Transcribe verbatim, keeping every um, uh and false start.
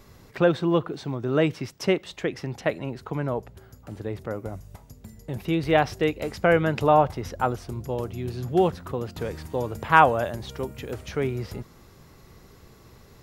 Closer look at some of the latest tips, tricks and techniques coming up on today's programme. Enthusiastic experimental artist Alison Board uses watercolours to explore the power and structure of trees.